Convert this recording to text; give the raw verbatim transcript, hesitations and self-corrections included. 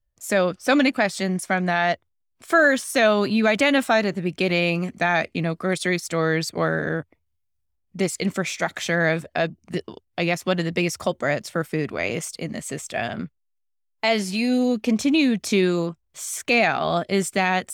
So, so many questions from that. First, so you identified at the beginning that, you know, grocery stores were this infrastructure of, of the, I guess, one of the biggest culprits for food waste in the system. As you continue to scale, is that